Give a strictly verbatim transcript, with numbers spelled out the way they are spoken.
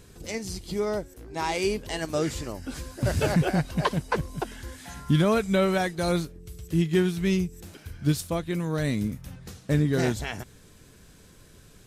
insecure, naive, and emotional. You know what Novak does? He gives me this fucking ring, and he goes,